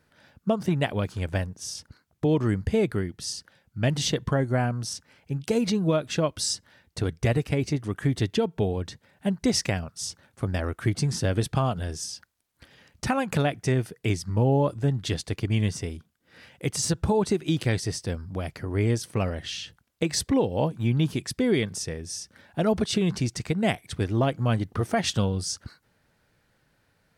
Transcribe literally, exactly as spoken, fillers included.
monthly networking events, boardroom peer groups, mentorship programs, engaging workshops, to a dedicated recruiter job board and discounts from their recruiting service partners. Talent Collective is more than just a community. It's a supportive ecosystem where careers flourish. Explore unique experiences and opportunities to connect with like-minded professionals